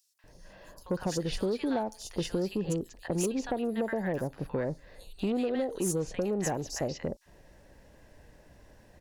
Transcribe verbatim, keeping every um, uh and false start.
Recover the skills you left, the skills you hate, and maybe some you've never heard of before. You name it, we will sing and dance about it.